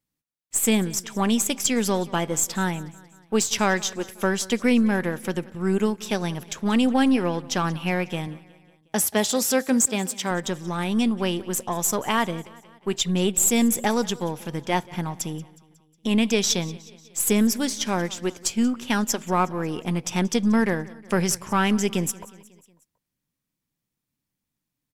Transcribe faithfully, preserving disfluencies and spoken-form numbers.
Sims, twenty-six years old by this time, was charged with first-degree murder for the brutal killing of twenty-one-year-old John Harrigan. A special circumstance charge of lying in wait was also added, which made Sims eligible for the death penalty. In addition, Sims was charged with two counts of robbery and attempted murder for his crimes against